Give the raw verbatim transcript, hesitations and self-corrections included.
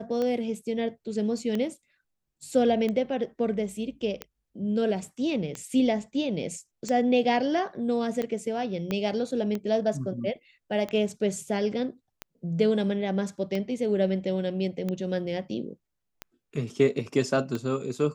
poder gestionar tus emociones solamente por, por decir que no las tienes, si las tienes. O sea, negarla no va a hacer que se vayan, negarlo solamente las va a esconder uh-huh. para que después salgan de una manera más potente y seguramente en un ambiente mucho más negativo. Es que, es que exacto, eso, eso es